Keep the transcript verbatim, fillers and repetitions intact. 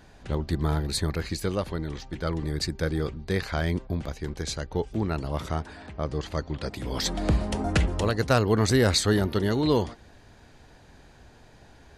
La última agresión registrada fue en el Hospital Universitario de Jaén. Un paciente sacó una navaja a dos facultativos. Hola, ¿qué tal? Buenos días, soy Antonio Agudo.